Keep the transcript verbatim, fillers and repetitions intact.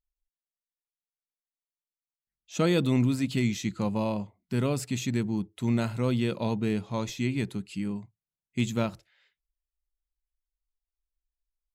شاید اون روزی که ایشیکاوا دراز کشیده بود تو نهرای آب حاشیه توکیو، هیچ وقت